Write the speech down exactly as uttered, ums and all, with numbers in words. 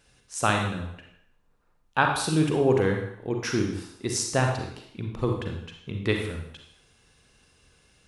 Side note: absolute order or truth is static, impotent, indifferent.